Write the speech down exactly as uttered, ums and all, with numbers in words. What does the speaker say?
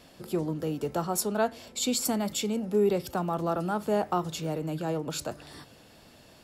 yolunda idi. Daha sonra şiş sənətçinin böyrək damarlarına və ağciyərinə yayılmışdı.